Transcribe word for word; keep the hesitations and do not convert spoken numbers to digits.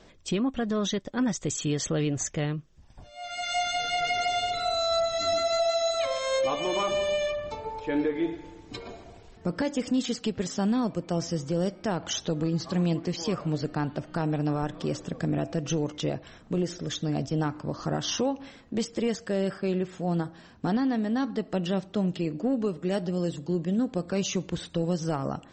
Тему продолжит Анастасия Славинская. Пока технический персонал пытался сделать так, чтобы инструменты всех музыкантов камерного оркестра Камерата Джорджия были слышны одинаково хорошо, без треска, эха или фона, Манана Менабде, поджав тонкие губы, вглядывалась в глубину пока еще пустого зала.